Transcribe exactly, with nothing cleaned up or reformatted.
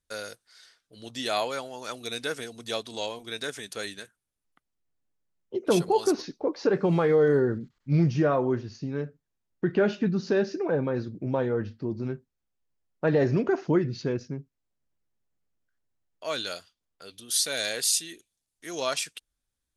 É, o Mundial é um, é um grande evento. O Mundial do LoL é um grande evento aí, né? Então, Chamou qual que, umas. é- qual que será que é o maior mundial hoje, assim, né? Porque eu acho que do C S não é mais o maior de todos, né? Aliás, nunca foi do C S, né? Olha, do C S, eu acho que.